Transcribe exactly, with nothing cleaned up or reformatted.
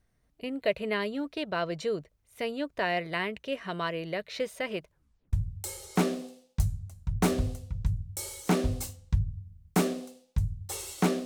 इन कठिनाइयों के बावजूद संयुक्त आयरलैंड के हमारे लक्ष्य सहित